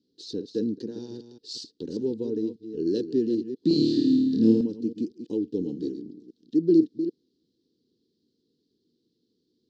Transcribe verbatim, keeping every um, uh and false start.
se tenkrát spravovaly, lepily pneumatiky automobilů. Ty byly